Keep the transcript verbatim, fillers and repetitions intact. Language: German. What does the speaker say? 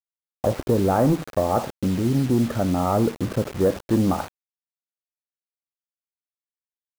Auch der Leinpfad neben dem Kanal überquert den Main.